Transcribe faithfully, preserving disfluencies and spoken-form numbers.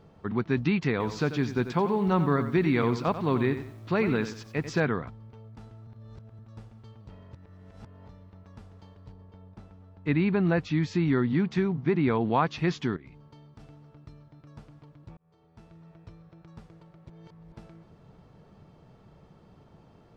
with the details such as the total number of videos uploaded, playlists, et cetera. It even lets you see your YouTube video watch history.